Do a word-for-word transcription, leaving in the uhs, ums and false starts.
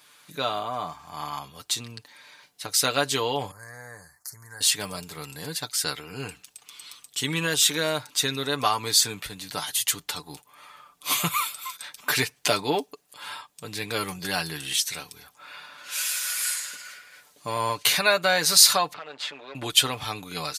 아, 멋진 작사가죠. 네, 김이나 씨가 만들었네요, 작사를. 김이나 씨가 제 노래 마음에 쓰는 편지도 아주 좋다고 그랬다고 언젠가 여러분들이 알려주시더라고요. 어, 캐나다에서 사업하는 친구가 모처럼 한국에 왔어요.